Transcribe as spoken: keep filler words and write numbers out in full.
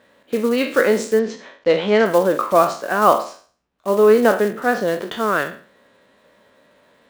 He believed, for instance, that Hannibal had crossed the Alps, although he had not been present at the time.